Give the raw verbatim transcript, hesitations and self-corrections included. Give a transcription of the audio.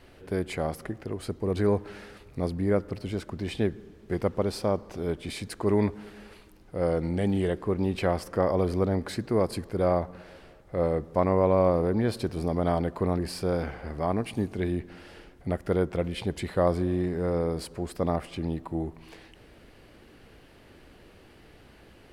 té částky, kterou se podařilo nazbírat, protože skutečně padesát pět tisíc korun není rekordní částka, ale vzhledem k situaci, která panovala ve městě, to znamená, nekonaly se vánoční trhy, na které tradičně přichází spousta návštěvníků.